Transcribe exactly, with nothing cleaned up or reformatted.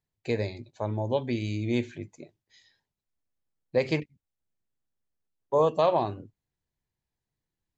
كده يعني، فالموضوع بي- بيفلت يعني. لكن هو طبعا